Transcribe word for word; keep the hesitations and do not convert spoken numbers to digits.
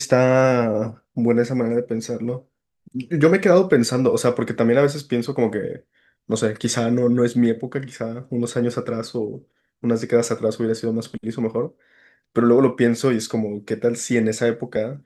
Está buena esa manera de pensarlo. Yo me he quedado pensando, o sea, porque también a veces pienso como que, no sé, quizá no, no es mi época, quizá unos años atrás o unas décadas atrás hubiera sido más feliz o mejor, pero luego lo pienso y es como, ¿qué tal si en esa época